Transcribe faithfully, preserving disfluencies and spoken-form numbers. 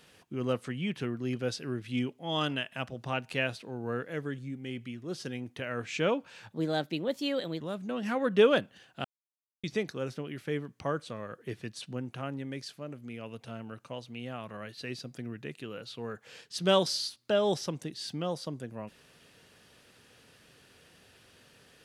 We would love for you to leave us a review on Apple Podcasts or wherever you may be listening to our show. We love being with you, and we love knowing how we're doing. Uh, you think, let us know what your favorite parts are. If it's when Tanya makes fun of me all the time or calls me out or I say something ridiculous or smell, spell something, smell something wrong.